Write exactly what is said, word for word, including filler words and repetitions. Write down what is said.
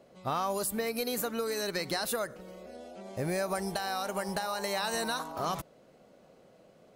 हाँ उसमें है कि नहीं सब लोग इधर पे? क्या शॉट? बंटा है और बंटा वाले याद है ना? हाँ